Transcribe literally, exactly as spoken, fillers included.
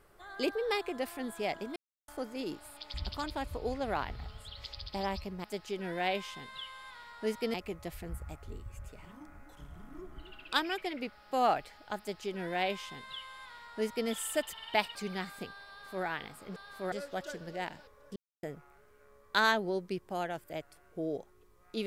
Let me make a difference here. Let me fight for these. I can't fight for all the rhinos, but I can make a generation who's going to make a difference at least, yeah? I'm not going to be part of the generation who's going to sit back to nothing for rhinos and for just watching them go. Listen, I will be part of that war.